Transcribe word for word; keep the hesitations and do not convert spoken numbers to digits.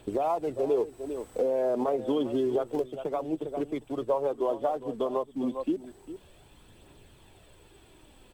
entendeu? É, mas hoje já começou a chegar muitas prefeituras ao redor, já ajudando o nosso município.